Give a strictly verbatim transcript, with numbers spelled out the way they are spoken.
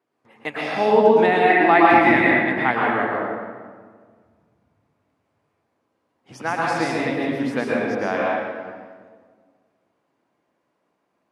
and hold men like him in high regard. He's not just saying, thank you for sending this guy.